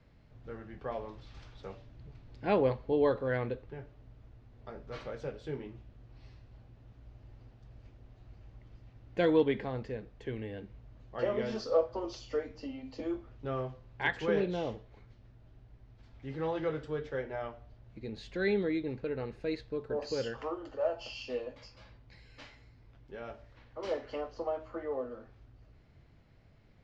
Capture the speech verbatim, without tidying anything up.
there would be problems. So. Oh well, we'll work around it. Yeah, I, that's what I said. Assuming there will be content. Tune in. Are Can't you guys... we just upload straight to YouTube? No. Actually, Twitch. No. You can only go to Twitch right now. You can stream, or you can put it on Facebook or well, Twitter. Screw that shit. Yeah. I'm gonna cancel my pre-order.